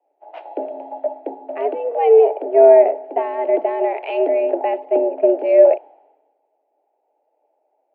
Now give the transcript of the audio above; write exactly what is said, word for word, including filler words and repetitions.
I think when you're sad or down or angry, the best thing you can do